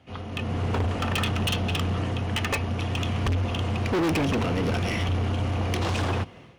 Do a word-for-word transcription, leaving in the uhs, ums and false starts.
これでいきましょうかね、じゃあね。